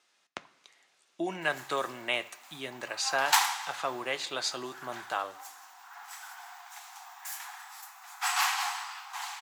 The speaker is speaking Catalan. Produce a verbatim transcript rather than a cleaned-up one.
Un entorn net i endreçat afavoreix la salut mental.